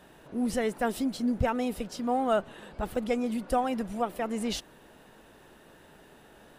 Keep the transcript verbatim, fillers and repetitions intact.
Où c'est un film qui nous permet effectivement euh, parfois de gagner du temps et de pouvoir faire des échanges.